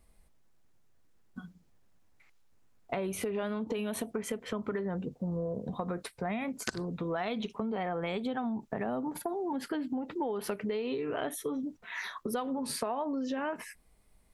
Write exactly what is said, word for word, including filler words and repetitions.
É, isso eu já não tenho essa percepção, por exemplo, com o Robert Plant, do, do L E D. Quando era L E D, eram, eram, são músicas muito boas, só que daí essas, os álbuns solos já